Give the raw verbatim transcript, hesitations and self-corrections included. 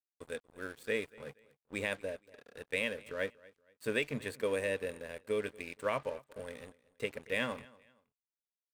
that we're safe. Like, we have that advantage, right? So they can just go ahead and uh, go to the drop-off point and take them down.